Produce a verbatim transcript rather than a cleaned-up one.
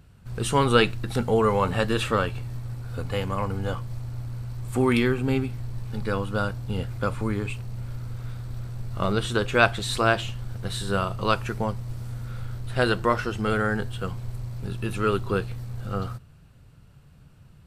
This one's like, it's an older one. Had this for like, oh, damn, I don't even know. Four years maybe? I think that was about, yeah, about four years. Um, this is the Traxxas Slash. This is a electric one. It has a brushless motor in it, so it's, it's really quick. Uh,